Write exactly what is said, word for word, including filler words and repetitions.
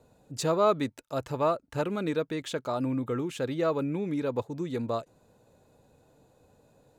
ಝವಾಬಿತ್ ಅಥವಾ ಧರ್ಮನಿರಪೇಕ್ಷ ಕಾನೂನುಗಳು ಶರಿಯಾವನ್ನೂ ಮೀರಬಹುದು ಎಂಬ